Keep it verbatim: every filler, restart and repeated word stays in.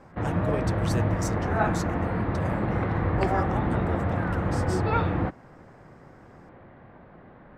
I'm going to present these interviews in their entirety over a number of podcasts.